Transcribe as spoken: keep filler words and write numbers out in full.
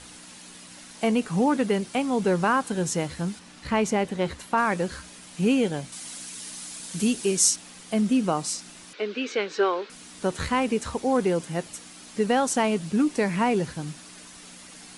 En ik hoorde den engel der wateren zeggen, gij zijt rechtvaardig, Heere. Die is, en die was, en die zijn zal, dat gij dit geoordeeld hebt, terwijl zij het bloed der heiligen